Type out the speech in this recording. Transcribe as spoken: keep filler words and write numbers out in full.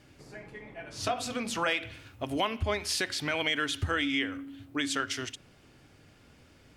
Sinking at a subsidence rate of one point six millimeters per year, researchers